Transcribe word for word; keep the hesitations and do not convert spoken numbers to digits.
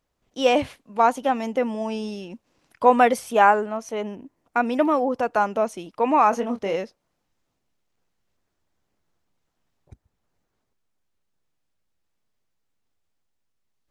y es básicamente muy comercial, no sé. A mí no me gusta tanto así. ¿Cómo hacen ustedes?